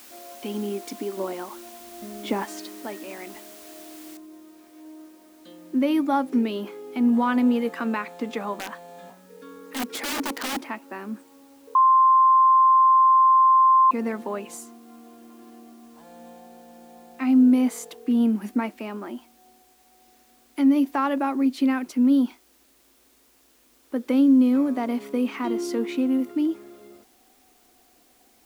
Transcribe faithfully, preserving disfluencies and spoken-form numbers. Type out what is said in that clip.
They needed to be loyal, just like Aaron. They loved me and wanted me to come back to Jehovah. I've tried to contact them, hear their voice. I missed being with my family, and they thought about reaching out to me. But they knew that if they had associated with me,